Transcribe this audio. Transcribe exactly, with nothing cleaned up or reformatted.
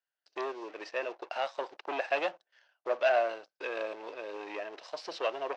والرسالة وك هاخد كل حاجة وأبقى آآ آآ يعني متخصص وبعدين أروح